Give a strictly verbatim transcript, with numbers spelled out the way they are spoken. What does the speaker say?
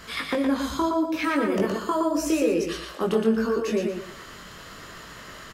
And in the whole canon, in the whole series of Dodon Coltrane,